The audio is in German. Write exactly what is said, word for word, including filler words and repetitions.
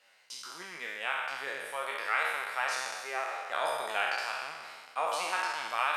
die Grüne, ja, die wir in Folge drei von Kreis und Quer ja auch begleitet hatten, auch sie hatte die Wahl